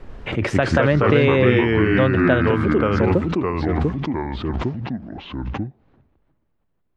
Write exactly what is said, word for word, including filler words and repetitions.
exactamente, exactamente dónde está nuestro futuro, ¿cierto? ¿cierto? ¿cierto?